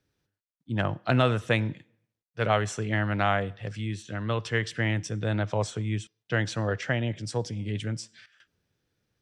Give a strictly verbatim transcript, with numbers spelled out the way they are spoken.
you know, another thing that obviously Aram and I have used in our military experience, and then I've also used during some of our training and consulting engagements,